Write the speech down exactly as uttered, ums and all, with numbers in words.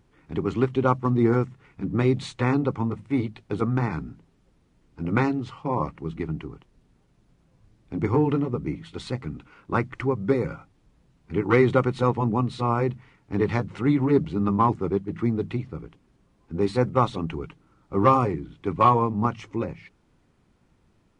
And it was lifted up from the earth, and made stand upon the feet as a man, and a man's heart was given to it. And behold, another beast, a second, like to a bear, and it raised up itself on one side, and it had three ribs in the mouth of it between the teeth of it. And they said thus unto it, Arise, devour much flesh.